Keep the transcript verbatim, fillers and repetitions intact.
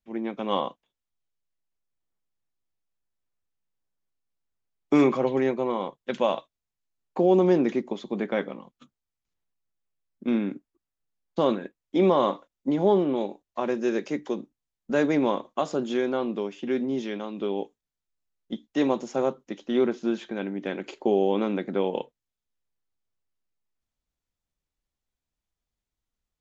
ボリニアかな。うん、カリフォルニアかな。やっぱ、気候の面で結構そこでかいかな。うん。そうね。今、日本のあれで結構、だいぶ今、朝じゅう何度、昼にじゅう何度行ってまた下がってきて夜涼しくなるみたいな気候なんだけど、